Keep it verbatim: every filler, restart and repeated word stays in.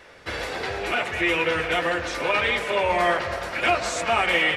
Left fielder number twenty-four, Yasmani